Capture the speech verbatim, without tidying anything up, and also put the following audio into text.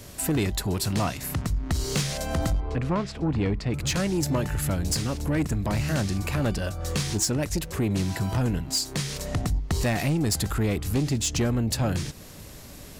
Filia Tour to life. Advanced Audio take Chinese microphones and upgrade them by hand in Canada with selected premium components. Their aim is to create vintage German tone.